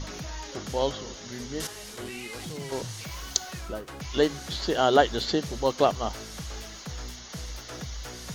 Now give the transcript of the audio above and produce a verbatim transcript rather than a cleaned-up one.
footballs we miss, we also like like uh, like the same football club lah.